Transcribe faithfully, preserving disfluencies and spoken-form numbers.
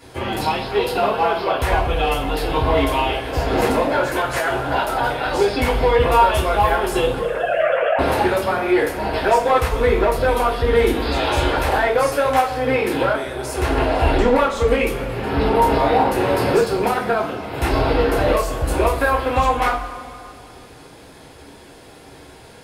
High-speed stuff, watch what happened on Listen Before You Buy. Listen Before You Buy, it's not worth it. Get up out of here. Don't work for me. Don't sell my C Ds. Hey, don't sell my C Ds, bro. You work for me. This is my company. Don't, don't sell some more my...